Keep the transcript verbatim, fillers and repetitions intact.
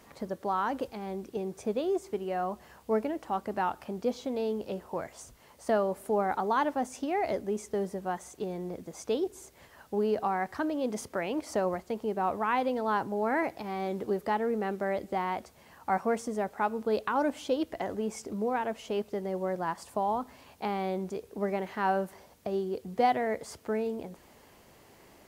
to the blog, and in today's video we're going to talk about conditioning a horse. So for a lot of us here, at least those of us in the States, we are coming into spring, so we're thinking about riding a lot more, and we've got to remember that our horses are probably out of shape, at least more out of shape than they were last fall, and we're going to have a better spring and